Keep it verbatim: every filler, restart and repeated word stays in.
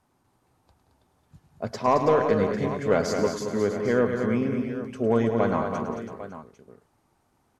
A toddler in a pink dress looks through a pair of green toy binoculars.